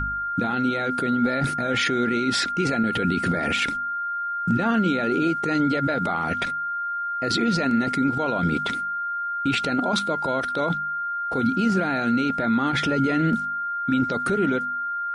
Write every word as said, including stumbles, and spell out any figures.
Dániel könyve, első rész, tizenötödik vers. Dániel étrendje bevált. Ez üzen nekünk valamit. Isten azt akarta, hogy Izrael népe más legyen, mint a körülött